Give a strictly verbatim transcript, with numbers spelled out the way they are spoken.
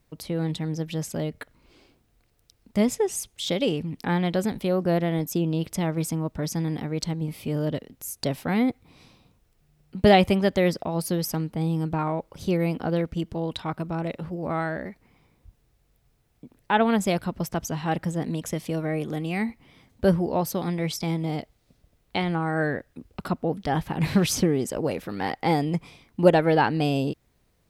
too, in terms of just like, this is shitty and it doesn't feel good and it's unique to every single person, and every time you feel it, it's different. But I think that there's also something about hearing other people talk about it who are, I don't want to say a couple steps ahead because that makes it feel very linear, but who also understand it and are a couple of death anniversaries away from it, and whatever that may